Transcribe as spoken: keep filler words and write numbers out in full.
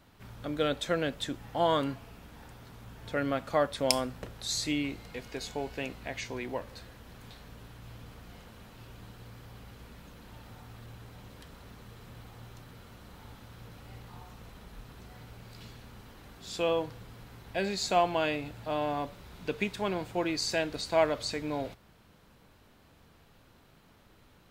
I'm gonna turn it to on, turn my car to on to see if this whole thing actually worked. So, as you saw, my uh, the P twenty-one forty sent the startup signal